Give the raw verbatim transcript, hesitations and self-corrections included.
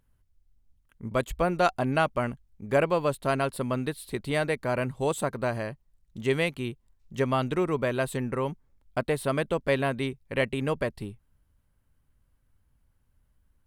ਬਚਪਨ ਦਾ ਅੰਨ੍ਹਾਪਣ ਗਰਭ ਅਵਸਥਾ ਨਾਲ ਸੰਬੰਧਿਤ ਸਥਿਤੀਆਂ ਦੇ ਕਾਰਨ ਹੋ ਸਕਦਾ ਹੈ, ਜਿਵੇਂ ਕਿ ਜਮਾਂਦਰੂ ਰੁਬੈਲਾ ਸਿੰਡਰੋਮ ਅਤੇ ਸਮੇਂ ਤੋਂ ਪਹਿਲਾਂ ਦੀ ਰੈਟੀਨੋਪੈਥੀ।